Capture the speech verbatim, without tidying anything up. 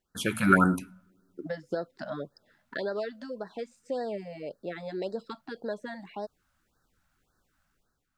المشاكل اللي عندي. بالظبط اه. انا برضو بحس، يعني لما اجي اخطط مثلا لحاجه